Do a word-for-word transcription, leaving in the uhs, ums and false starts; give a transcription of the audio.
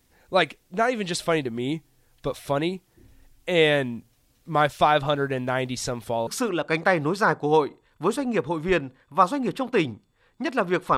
Like, not even just funny to me, but funny. And my five hundred ninety some followers. Thực sự là cánh tay nối dài của hội với doanh nghiệp hội viên và doanh nghiệp trong tỉnh, nhất là việc phản